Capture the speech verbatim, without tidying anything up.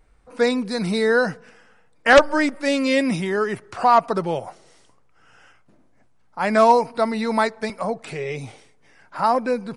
things in here. Everything in here is profitable. I know some of you might think, okay, how does the